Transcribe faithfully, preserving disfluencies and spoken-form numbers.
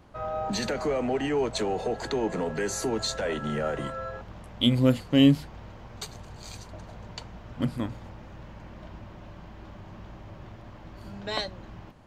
自宅は森王町北東部の別荘地帯にあり。English, please. What the? Men.